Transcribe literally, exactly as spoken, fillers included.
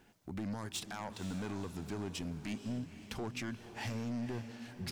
would be marched out in the middle of the village and beaten, tortured, hanged,